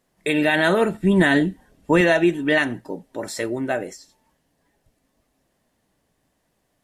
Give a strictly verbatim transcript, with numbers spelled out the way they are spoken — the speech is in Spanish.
El ganador final fue David Blanco por segunda vez.